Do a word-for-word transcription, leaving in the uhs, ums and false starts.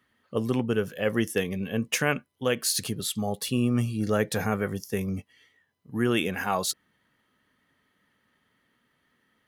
a little bit of everything. And, and Trent likes to keep a small team. He liked to have everything really in-house.